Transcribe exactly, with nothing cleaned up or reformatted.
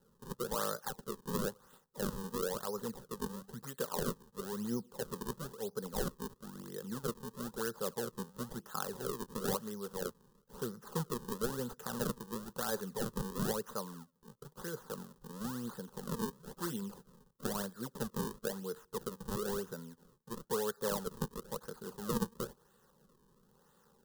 more accessible and more elegant computer out for new possibilities opening up. The new computers are both digitizers who want me with a simple surveillance camera to digitize and both avoid some pictures, some news and some screens, and recompose them with different floors and store it down the processors.